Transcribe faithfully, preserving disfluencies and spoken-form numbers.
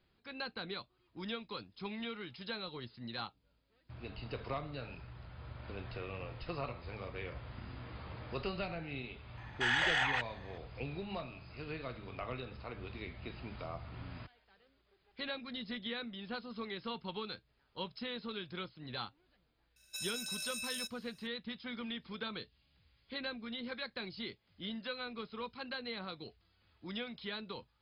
끝났다며 운영권 종료를 주장하고 있습니다. 이건 진짜 불합리한 그런 저는 처사라고 생각을 해요. 어떤 사람이 그 이자 비용하고 공급만 해소해가지고 나가려는 사람이 어디가 있겠습니까? 해남군이 제기한 민사소송에서 법원은 업체의 손을 들었습니다. 연 구 점 팔육 퍼센트의 대출금리 부담을 해남군이 협약 당시 인정한 것으로 판단해야 하고 운영 기한도